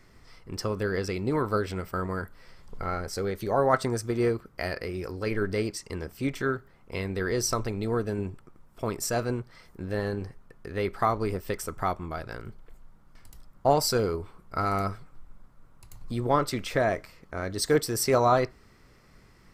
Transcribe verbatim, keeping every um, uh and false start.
until there is a newer version of firmware. Uh, so if you are watching this video at a later date in the future and there is something newer than zero point seven, then they probably have fixed the problem by then. Also, uh, you want to check, uh, just go to the C L I,